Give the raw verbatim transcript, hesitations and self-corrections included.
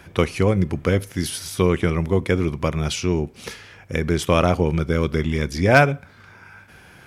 το χιόνι που πέφτει στο χιονοδρομικό κέντρο του Παρνασσού, στο αράχοβο μετέο τελεία τζι άρ.